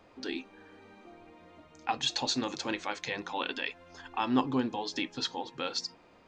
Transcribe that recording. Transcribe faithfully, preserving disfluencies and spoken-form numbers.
D. I'll just toss another twenty-five K and call it a day. I'm not going balls deep for Squall's Burst.